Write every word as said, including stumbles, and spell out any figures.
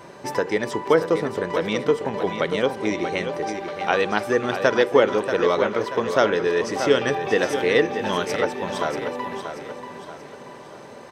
Esta tiene supuestos enfrentamientos con compañeros y dirigentes, además de no estar de acuerdo que lo hagan responsable de decisiones de las que él no es responsable.